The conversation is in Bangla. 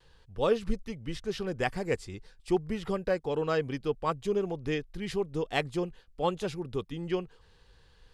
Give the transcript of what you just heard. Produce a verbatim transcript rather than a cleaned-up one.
বয়সভিত্তিক বিশ্লেষণে দেখা গেছে, চব্বিশ ঘন্টায় করোনায় মৃত পাঁচজনের মধ্যে ত্রিশোর্ধ্ব একজন, পঞ্চাশোর্ধ্ব তিনজন